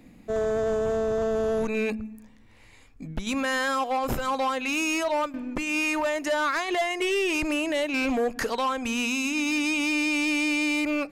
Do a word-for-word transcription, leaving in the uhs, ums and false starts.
بما غفر لي ربي وجعلني من المكرمين.